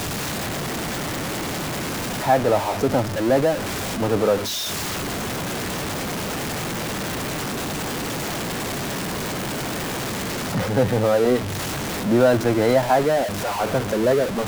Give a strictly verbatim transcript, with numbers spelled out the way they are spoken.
حاجه لو حطيتها في الثلاجه ما تبردش. هو ايه دي بقى الفكره، هي حاجه لو حطيتها في الثلاجه ما